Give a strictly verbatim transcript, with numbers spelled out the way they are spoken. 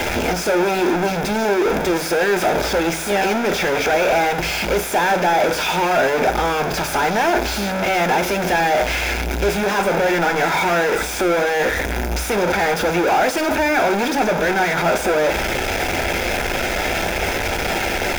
And so we, we do deserve a place yeah. in the church, right? And it's sad that it's hard um, to find that. Yeah. And I think that if you have a burden on your heart for single parents, whether you are a single parent or you just have a burden on your heart for it,